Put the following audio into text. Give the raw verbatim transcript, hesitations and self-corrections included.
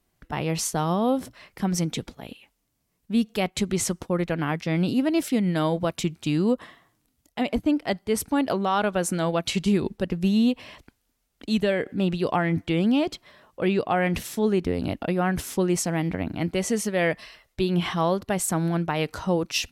by yourself comes into play. We get to be supported on our journey, even if you know what to do. I mean, I think at this point, a lot of us know what to do, but we either maybe you aren't doing it, or you aren't fully doing it, or you aren't fully surrendering. And this is where being held by someone, by a coach,